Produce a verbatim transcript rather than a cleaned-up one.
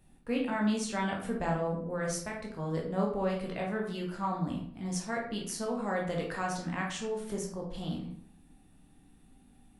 Great armies drawn up for battle were a spectacle that no boy could ever view calmly, and his heart beat so hard that it caused him actual physical pain.